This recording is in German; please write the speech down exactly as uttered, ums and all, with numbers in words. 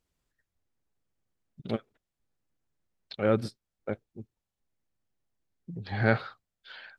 Ja, ja, das, ja,